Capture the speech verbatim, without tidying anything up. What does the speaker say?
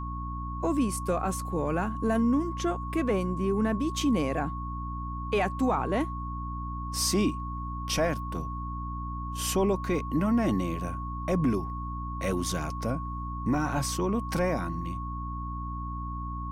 Ho visto a scuola l'annuncio che vendi una bici nera. È attuale? Sì, certo. Solo che non è nera, è blu. È usata, ma ha solo tre anni.